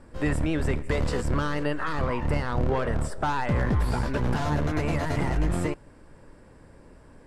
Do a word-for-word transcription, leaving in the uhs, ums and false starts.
This music, bitch, is mine, and I lay down what inspired. Find the part of me I hadn't seen.